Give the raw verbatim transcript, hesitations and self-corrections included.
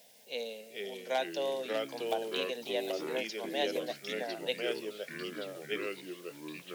eh, eh, un rato, eh, un rato y compartir el día en la ciudad de Chimbomeas y en la esquina de Club.